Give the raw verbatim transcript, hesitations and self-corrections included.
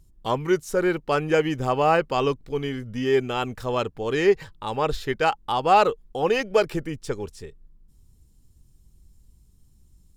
অমৃতসরের পাঞ্জাবি ধাবায় পালক পনির দিয়ে নান খাওয়ার পরে আমার সেটা আবার অনেকবার খেতে ইচ্ছা করছে।